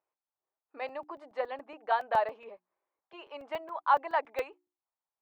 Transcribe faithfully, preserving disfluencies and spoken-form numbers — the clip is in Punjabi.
ਮੈਨੂੰ ਕੁੱਝ ਜਲਣ ਦੀ ਗੰਧ ਆ ਰਹੀ ਹੈ। ਕੀ ਇੰਜਣ ਨੂੰ ਅੱਗ ਲੱਗ ਗਈ?